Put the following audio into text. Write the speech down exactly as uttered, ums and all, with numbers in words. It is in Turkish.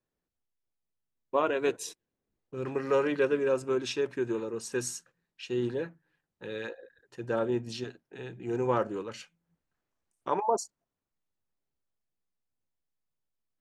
Var, evet. Mırmırlarıyla da biraz böyle şey yapıyor diyorlar. O ses şeyiyle e, tedavi edici e, yönü var diyorlar. Ama